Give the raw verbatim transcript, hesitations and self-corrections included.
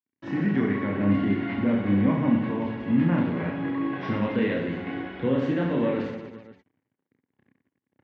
سیری جوری کردن که در دنیا هم تا ندارد. شنونده عزیز، تا رسیدن به بررسی